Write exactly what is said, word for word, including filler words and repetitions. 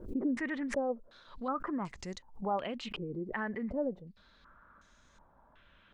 He considered himself well-connected, well-educated, and intelligent.